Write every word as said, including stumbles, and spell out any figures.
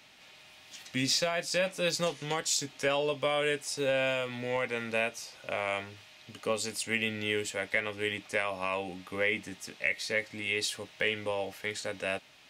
Besides that, there's not much to tell about it uh, more than that, um, because it's really new, so I cannot really tell how great it exactly is for paintball, things like that.